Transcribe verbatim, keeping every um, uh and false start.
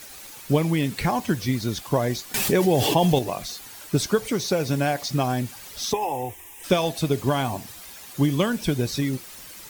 When we encounter Jesus Christ, it will humble us. The scripture says in Acts nine, Saul fell to the ground. We learn through this he